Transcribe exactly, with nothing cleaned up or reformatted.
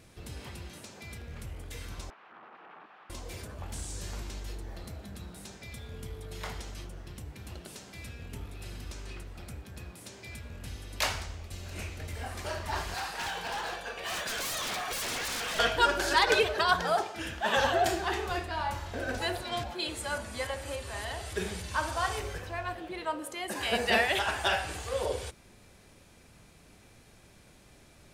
Bloody hell! Oh my god. This little piece of yellow paper. I was about to throw my computer down the stairs again, Darren.